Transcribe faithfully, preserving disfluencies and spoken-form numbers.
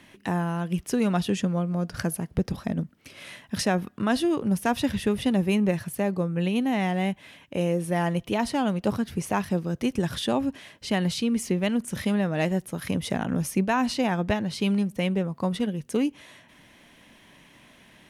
הריצוי הוא משהו שהוא מאוד מאוד חזק בתוכנו. עכשיו, משהו נוסף שחשוב שנבין ביחסי הגומלין האלה, זה הנטייה שלנו מתוך התפיסה החברתית לחשוב שאנשים מסביבנו צריכים למלא את הצרכים שלנו. הסיבה שהרבה אנשים נמצאים במקום של ריצוי,